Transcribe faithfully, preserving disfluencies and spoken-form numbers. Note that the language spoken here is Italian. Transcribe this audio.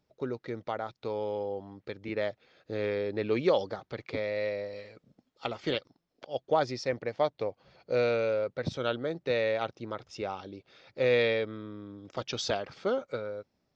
quello che ho imparato, mhmm, per dire, ehm, nello yoga, perché alla fine ho quasi sempre fatto, uhm, personalmente arti marziali. Ehm, faccio surf, uhm